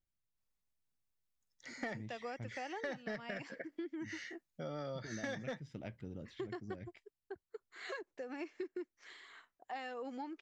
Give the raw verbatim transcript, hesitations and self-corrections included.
انت ماشي جوعت حلو. فعلا ولا معايا؟ اه. لا انا مركز في الاكل دلوقتي، مش مركز معاك. تمام. آه وممكن